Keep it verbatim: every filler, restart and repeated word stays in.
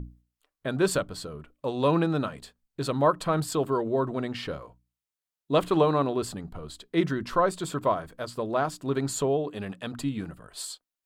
And this episode, Alone in the Night, is a Mark Time Silver Award-winning show. Left alone on a listening post, Adru tries to survive as the last living soul in an empty universe.